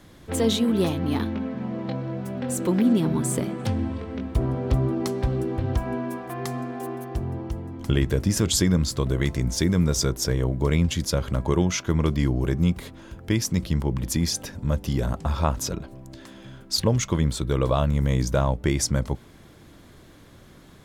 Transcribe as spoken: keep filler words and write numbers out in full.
Za življenja. Spominjamo se. Leta tisoč sedemsto devetinsedemdeset se je v Gorenčicah na Koroškem rodil urednik, pesnik in publicist Matija Ahacelj. S Slomškovim sodelovanjem je izdal pesme po